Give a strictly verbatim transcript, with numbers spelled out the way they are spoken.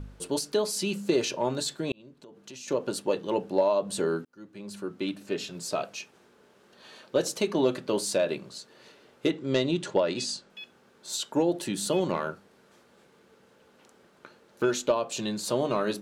we'll still see fish on the screen. They'll just show up as white little blobs or groupings for bait fish and such. Let's take a look at those settings. Hit menu twice, scroll to sonar. First option in sonar is